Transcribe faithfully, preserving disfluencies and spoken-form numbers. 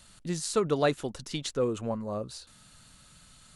It is so delightful to teach those one loves.